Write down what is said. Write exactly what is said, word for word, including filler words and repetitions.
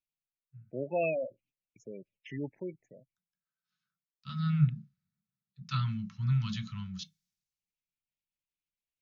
뭐가 이제 주요 포인트야? 일단은 일단 뭐 보는 거지. 그럼 뭐